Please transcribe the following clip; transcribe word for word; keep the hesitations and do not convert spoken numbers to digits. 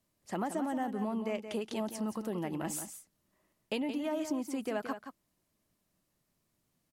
さまざまな部門で経験を積むことになります。エヌディーアイエス については